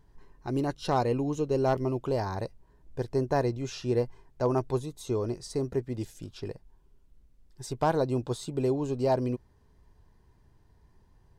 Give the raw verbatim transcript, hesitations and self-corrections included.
a minacciare l'uso dell'arma nucleare per tentare di uscire da una posizione sempre più difficile. Si parla di un possibile uso di armi nucleari